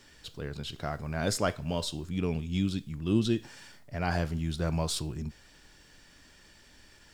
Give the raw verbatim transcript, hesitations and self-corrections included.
players in Chicago now. It's like a muscle. If you don't use it, you lose it. And I haven't used that muscle in